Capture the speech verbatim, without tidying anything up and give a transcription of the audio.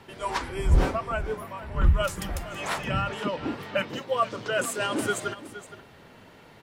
You know what it is, man. I'm right here with my boy Rusty from G C Audio. If you want the best sound system,